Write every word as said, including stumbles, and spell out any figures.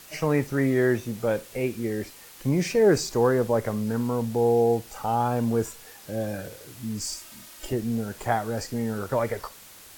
Only three years, but eight years. Can you share a story of like a memorable time with uh, these kitten or cat rescuing, or like a